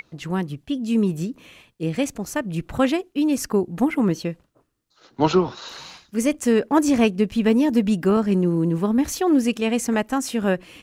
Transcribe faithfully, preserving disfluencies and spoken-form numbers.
adjoint du Pic du Midi et responsable du projet UNESCO. Bonjour monsieur. Bonjour. Vous êtes en direct depuis Bagnères de Bigorre et nous, nous vous remercions de nous éclairer ce matin sur